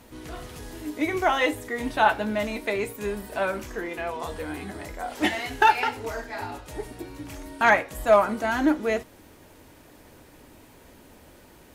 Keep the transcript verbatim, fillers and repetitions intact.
You can probably screenshot the many faces of Karina while doing her makeup. And, and workout. All right, so I'm done with